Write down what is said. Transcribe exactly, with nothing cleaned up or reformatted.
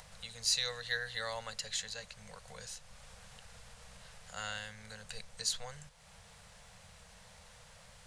you can see over here, here are all my textures I can work with. I'm going to pick this one.